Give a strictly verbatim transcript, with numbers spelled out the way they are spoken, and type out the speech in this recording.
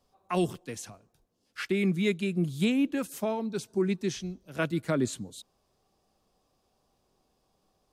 auch deshalb stehen wir gegen jede Form des politischen Radikalismus.